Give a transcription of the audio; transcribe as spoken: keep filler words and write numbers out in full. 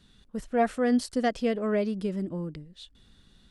with reference to that he had already given orders.